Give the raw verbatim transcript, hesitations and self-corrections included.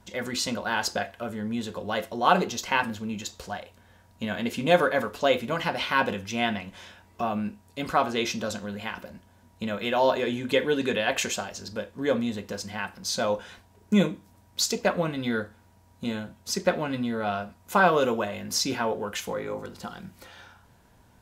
every single aspect of your musical life. A lot of it just happens when you just play, you know, and if you never ever play, if you don't have a habit of jamming, um, improvisation doesn't really happen. You know, it all, you get really good at exercises, but real music doesn't happen. So, you know, stick that one in your, you know, stick that one in your, uh, file it away and see how it works for you over the time.